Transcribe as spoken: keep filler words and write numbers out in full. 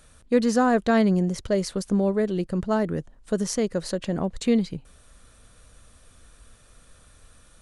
Your desire of dining in this place was the more readily complied with, for the sake of such an opportunity.